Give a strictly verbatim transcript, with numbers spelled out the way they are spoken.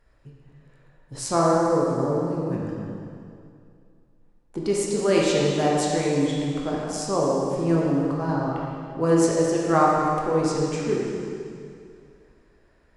The sorrow of lonely women. The distillation of that strange and complex soul, Fiona Macleod, was as a drop of poisoned truth.